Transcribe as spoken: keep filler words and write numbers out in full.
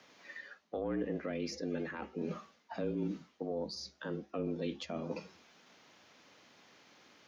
Born and raised in Manhattan, Holm was an only child.